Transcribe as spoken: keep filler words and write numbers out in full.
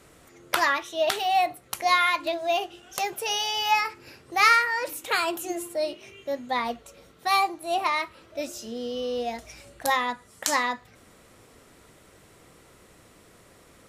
Clap your hands, graduation's here. Now it's time to say goodbye to friends you had this year. Clap, clap.